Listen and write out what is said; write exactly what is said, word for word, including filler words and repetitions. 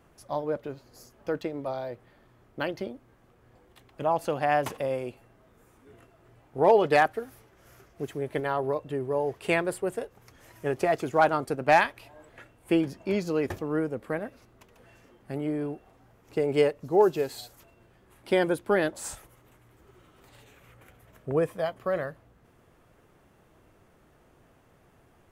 all the way up to thirteen by nineteen. It also has a roll adapter, which we can now ro do roll canvas with it. It attaches right onto the back, feeds easily through the printer, and you can get gorgeous canvas prints with that printer.